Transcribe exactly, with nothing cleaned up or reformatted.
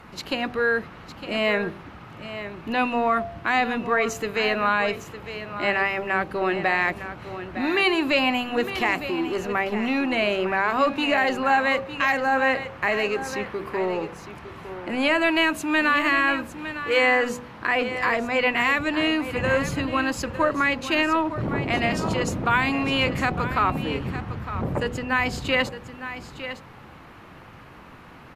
It's camper, it's camper and, and no more. I have no embraced more. the van life, the van life and I am not going back. Not going back. Minivanning with Kathy is my new name. I hope you guys love it. I love it. I think it's super cool. And the other announcement I have is I, I made an avenue for those who want to support my channel, and it's just buying me a cup of coffee. That's a nice gesture.